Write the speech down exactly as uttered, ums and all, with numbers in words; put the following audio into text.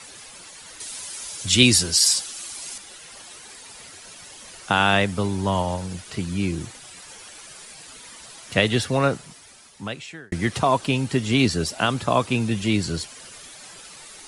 Jesus, I belong to you. Okay, just want to make sure you're talking to Jesus. I'm talking to Jesus.